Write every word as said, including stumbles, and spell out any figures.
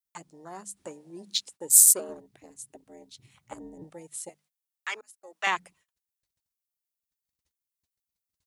At last they reached the sea and passed the bridge, and then Braith said, I must go back.